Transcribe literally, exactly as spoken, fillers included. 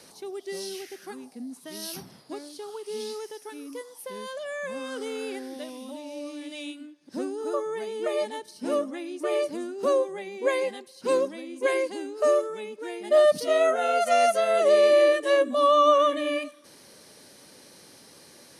What shall we do with the drunken sailor? What shall we do with the drunken sailor early in the morning? Hooray, and up she raises, hooray, and up she raises, hooray, and up she raises early in the morning.